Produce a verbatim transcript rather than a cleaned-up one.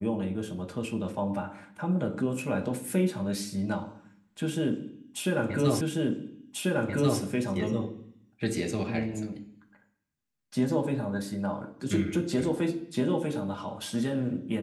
用了一个什么特殊的方法，他们的歌出来都非常的洗脑，就是虽然歌就是虽然歌词非常的是节奏还是怎么？节奏非常的洗脑，就就节奏非节奏非常的好，时间也